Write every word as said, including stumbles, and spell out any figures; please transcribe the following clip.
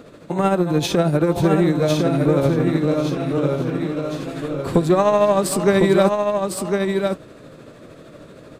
مرد شهر پیغمبر کجاست غیرت غیرت